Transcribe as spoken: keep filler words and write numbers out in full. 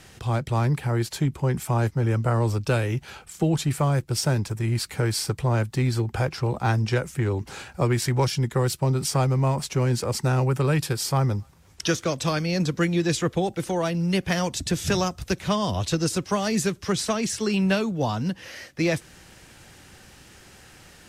Pipeline carries two point five million barrels a day, forty-five percent of the East Coast supply of diesel, petrol and jet fuel. L B C Washington correspondent Simon Marks joins us now with the latest. Simon. Just got time, Ian, to bring you this report before I nip out to fill up the car. To the surprise of precisely no one, the F